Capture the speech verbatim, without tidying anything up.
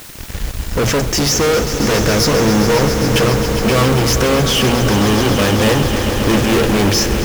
A festival that does not involve drum, drum history, swing to music by band with weird names.